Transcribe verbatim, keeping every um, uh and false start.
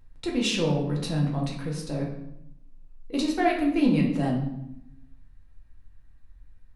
"To be sure," returned Monte Cristo. "It is very convenient, then."